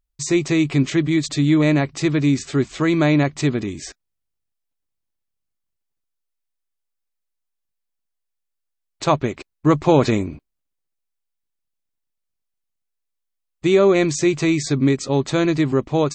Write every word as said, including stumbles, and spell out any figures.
C T contributes to U N activities through three main activities. Reporting. The O M C T submits alternative reports,